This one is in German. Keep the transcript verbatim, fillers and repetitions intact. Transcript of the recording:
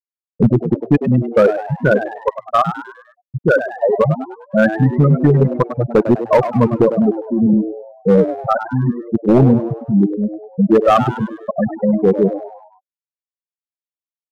Und das passiert nicht bei Sicherheitsvortrag, Sicherheitshalber. Ich muss nur empfehlen, dass man bei sich auch immer wieder an das Thema Wohnen müssen und wir da ein bisschen einstellen sollte.